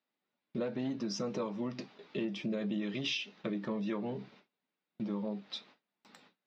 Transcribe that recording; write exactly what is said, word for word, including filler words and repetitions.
L'abbaye de Saint-Erwould est une abbaye riche avec environ de rente.